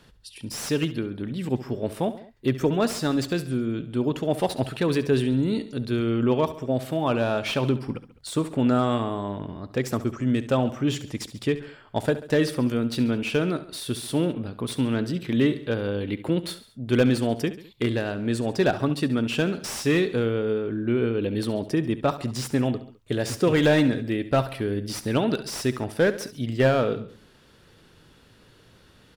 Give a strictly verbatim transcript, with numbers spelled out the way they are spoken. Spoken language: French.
c'est une série de, de livres pour enfants. Et pour moi, c'est un espèce de, de retour en force, en tout cas aux États-Unis, de l'horreur pour enfants à la chair de poule. Sauf qu'on a un, un texte un peu plus méta en plus, je vais t'expliquer. En fait, Tales from the Haunted Mansion, ce sont, bah, comme son nom l'indique, les, euh, les contes de la maison hantée. Et la maison hantée, la Haunted Mansion, c'est euh, le, la maison hantée des parcs Disneyland. Et la storyline des parcs Disneyland, c'est qu'en fait, il y a...